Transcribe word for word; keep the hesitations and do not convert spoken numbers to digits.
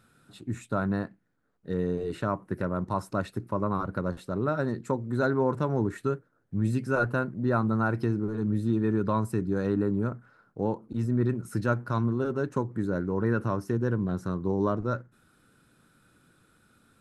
Üç tane e, şey yaptık, hemen paslaştık falan arkadaşlarla. Hani çok güzel bir ortam oluştu. Müzik zaten bir yandan herkes böyle müziği veriyor, dans ediyor, eğleniyor. O İzmir'in sıcakkanlılığı da çok güzeldi. Orayı da tavsiye ederim ben sana. Doğularda